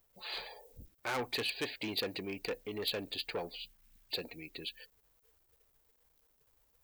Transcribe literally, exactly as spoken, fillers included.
outer's fifteen centimeter, inner centre's twelve centimeters.